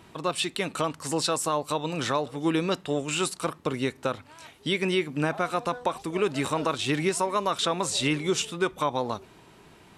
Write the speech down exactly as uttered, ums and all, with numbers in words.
Зардап шеккен қант қызылшасы алқабының жалпы көлемі тоғыз жүз қырық бір гектар. Егін егіп нәпақа таппақ түгілі диқандар жерге салған ақшамыз желге ұшты деп қапалы.